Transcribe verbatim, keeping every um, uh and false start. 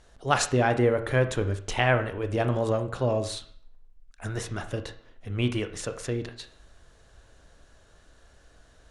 At last the idea occurred to him of tearing it with the animal's own claws, and this method immediately succeeded.